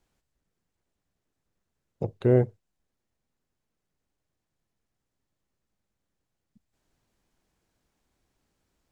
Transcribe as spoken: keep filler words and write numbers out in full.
اوكي.